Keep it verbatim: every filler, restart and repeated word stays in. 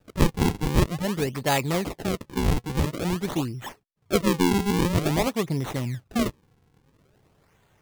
one hundred to diagnose, test, or prevent any disease. If you believe you have a medical condition,